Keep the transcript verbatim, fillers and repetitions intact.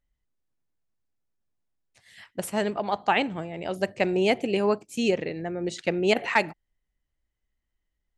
بس هنبقى مقطعينها يعني، قصدك كميات اللي هو كتير انما مش كميات حجم.